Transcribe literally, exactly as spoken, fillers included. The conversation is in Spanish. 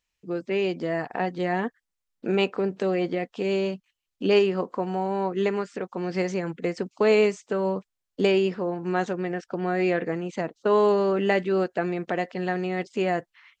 amigos de ella allá, me contó ella que le dijo cómo, le mostró cómo se hacía un presupuesto, le dijo más o menos cómo debía organizar todo, la ayudó también para que en la universidad